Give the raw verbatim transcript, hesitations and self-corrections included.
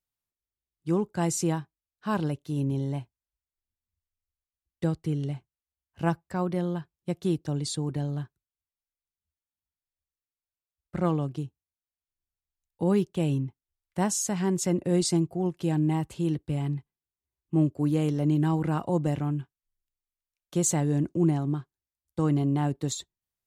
Julkaisija Harlekiinille. Dotille, rakkaudella ja kiitollisuudella. Prologi. Oikein, tässähän sen öisen kulkijan näet hilpeän. Mun kujeilleni nauraa Oberon. Kesäyön unelma, toinen näytös,